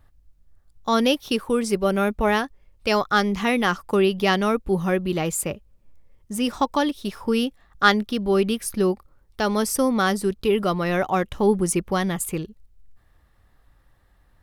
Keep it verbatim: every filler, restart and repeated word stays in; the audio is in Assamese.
অনেক শিশুৰ জীৱনৰ পৰা তেওঁ আন্ধাৰ নাশ কৰি জ্ঞানৰ পোহৰ বিলাইছে, যিসকল শিশুই আনকি বৈদিক শ্লোক তমশো মা জ্যোতিৰ্গময়ঃৰ অৰ্থও বুজি পোৱা নাছিল।